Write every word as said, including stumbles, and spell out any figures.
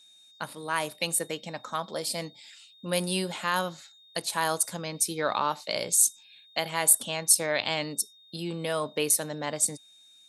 of life, things that they can accomplish. And when you have a child come into your office that has cancer and you know based on the medicines